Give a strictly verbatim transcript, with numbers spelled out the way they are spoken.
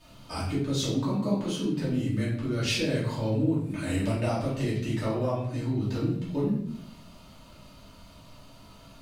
อาจจุดประสงค์ของกองประชุมเท่านี้แม่นเพื่อแชร์ข้อมูลให้บรรดาประเทศที่เขาว่าให้รู้ถึงผล